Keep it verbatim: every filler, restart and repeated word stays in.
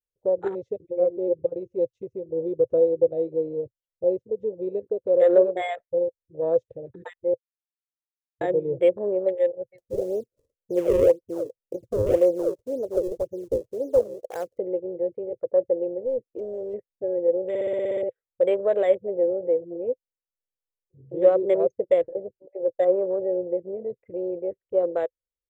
Combination मिला के एक बड़ी सी अच्छी सी मूवी बताई बनाई गई है। और इसमें जो विलेन का कैरेक्टर है वो वास्ट है। बोलिए। देखूंगी मैं जरूर देखूंगी। मुझे इससे पहले भी थी मतलब मैं पसंद करती हूँ तो आपसे लेकिन जो चीज़ें पता चली मुझे इन मूवीज में मैं जरूर और एक बार लाइफ में जरूर देखूंगी। जो आपने इससे पहले जो मूवी बताई है वो जरूर देखूंगी। जो थ्री इडियट्स की आप बात